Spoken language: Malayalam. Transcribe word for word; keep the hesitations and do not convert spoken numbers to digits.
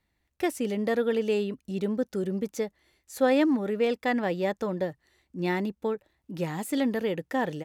മിക്ക സിലിണ്ടറുകളിലെയും ഇരുമ്പ് തുരുമ്പിച്ച് സ്വയം മുറിവേൽക്കാൻ വയ്യാത്തോണ്ട് ഞാനിപ്പോൾ ഗ്യാസ് സിലിണ്ടർ എടുക്കാറില്ല.